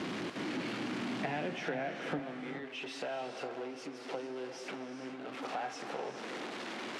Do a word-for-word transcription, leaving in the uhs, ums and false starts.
Add a track from Amir Chissao to Lacey's playlist Women of Classical.